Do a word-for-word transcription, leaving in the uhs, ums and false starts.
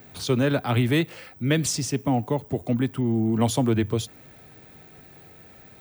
personnel arriver, même si ce n'est pas encore pour combler tout l'ensemble des postes.